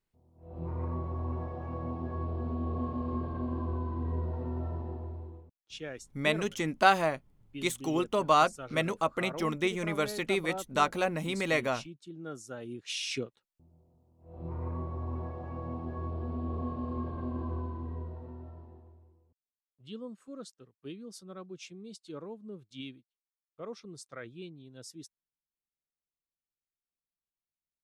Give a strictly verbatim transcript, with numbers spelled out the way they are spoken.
ਮੈਨੂੰ ਚਿੰਤਾ ਹੈ ਕਿ ਸਕੂਲ ਤੋਂ ਬਾਅਦ ਮੈਨੂੰ ਆਪਣੀ ਚੁਣਦੀ ਯੂਨੀਵਰਸਿਟੀ ਵਿੱਚ ਦਾਖਲਾ ਨਹੀਂ ਮਿਲੇਗਾ। Дилан Форестер появился на рабочем месте ровно в девять, в хорошем настроении и на свист